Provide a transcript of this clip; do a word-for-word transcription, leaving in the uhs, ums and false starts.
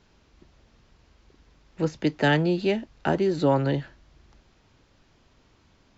воспитание аризоны